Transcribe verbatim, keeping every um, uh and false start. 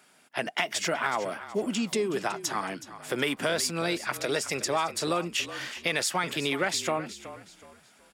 An extra hour. What would you do with that time? For me personally, after listening to Out to Lunch in a swanky new restaurant,